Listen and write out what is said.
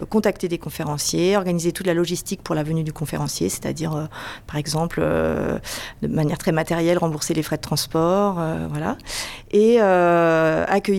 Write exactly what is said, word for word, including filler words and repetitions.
contacter des conférenciers, organiser toute la logistique pour la venue du conférencier, c'est-à-dire, euh, par exemple, euh, de manière très matérielle, rembourser les frais de transport, euh, voilà, et euh, accueillir